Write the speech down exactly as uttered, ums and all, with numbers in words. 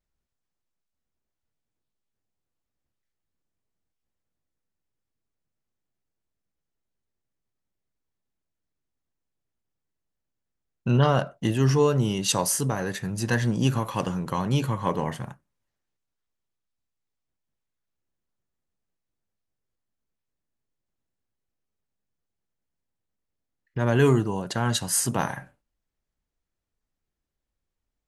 那也就是说，你小四百的成绩，但是你艺考考得很高，你艺考考多少分啊？两百六十多，加上小四百，